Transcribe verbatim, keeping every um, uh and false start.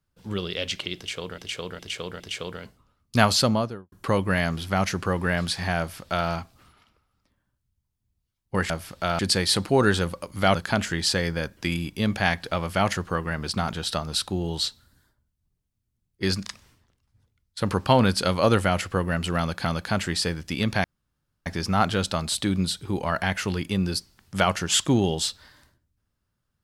really educate the children, the children, the children, the children. Now, some other programs, voucher programs, have, uh, or have, uh, I should say, supporters of voucher country say that the impact of a voucher program is not just on the schools. Is some proponents of other voucher programs around the, the country say that the impact is not just on students who are actually in the voucher schools,